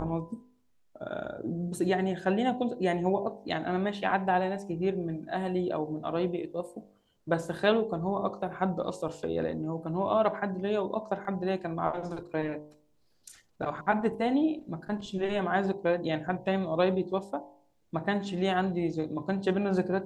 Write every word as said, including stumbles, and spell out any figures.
فاهم قصدي؟ آه، بس يعني خلينا نكون يعني هو أك- يعني انا ماشي عدى على ناس كتير من اهلي او من قرايبي اتوفوا، بس خاله كان هو اكتر حد اثر فيا، لان هو كان هو اقرب حد ليا واكتر حد ليا كان معاه ذكريات. لو حد تاني ما كانش ليا معاه ذكريات، يعني حد تاني من قرايبي اتوفى، ما كانش ليه عندي ذك- ما كانش بينا ذكريات